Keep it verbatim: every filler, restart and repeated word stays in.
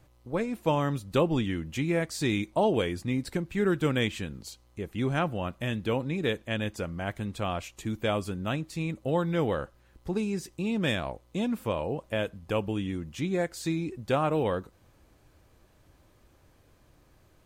Wavefarms W G X E always needs computer donations. If you have one and don't need it and it's a Macintosh two thousand nineteen or newer, please email info at w g x e dot org